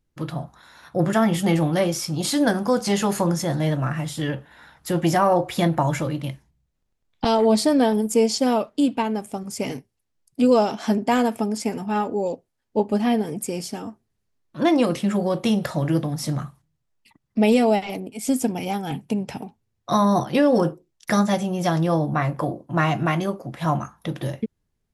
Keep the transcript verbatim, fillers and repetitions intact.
不同。我不知道你是哪种类型，你是能够接受风险类的吗？还是就比较偏保守一点？呃，我是能接受一般的风险，如果很大的风险的话，我我不太能接受。那你有听说过定投这个东西吗？没有诶，你是怎么样啊？定投？哦，因为我刚才听你讲，你有买狗买买那个股票嘛，对不对？